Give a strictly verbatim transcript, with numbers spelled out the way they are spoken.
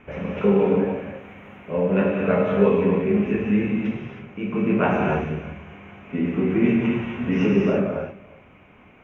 oleh tukang sebuah mungkin jadi ikuti pasar, diikuti di situ Pak.